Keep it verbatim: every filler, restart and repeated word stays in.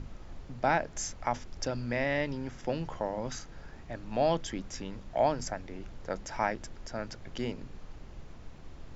But after many phone calls and more tweeting on Sunday, the tide turned again.